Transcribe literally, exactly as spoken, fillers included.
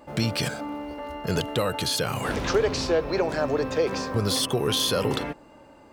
Beacon, in the darkest hour. The critics said we don't have what it takes. When the score is settled,